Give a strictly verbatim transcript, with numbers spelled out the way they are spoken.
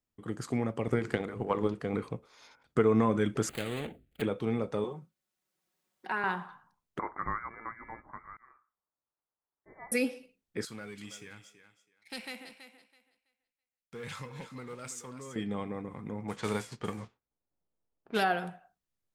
Creo que es como una parte del cangrejo o algo del cangrejo. Pero no, del pescado, el atún enlatado. Ah, sí. Es una delicia. Pero me lo das solo y no, no, no, no, muchas gracias, pero no. Claro.